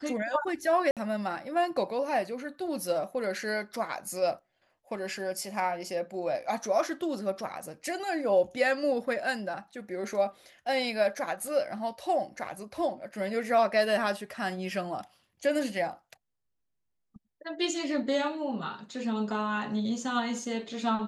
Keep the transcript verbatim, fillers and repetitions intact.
主人会教给他们吗？一般狗狗它也就是肚子或者是爪子，或者是其他一些部位啊，主要是肚子和爪子。真的有边牧会摁的，就比如说摁一个爪子，然后痛，爪子痛，主人就知道该带它去看医生了，真的是这样。那毕竟是边牧嘛，智商高啊。你像一些智商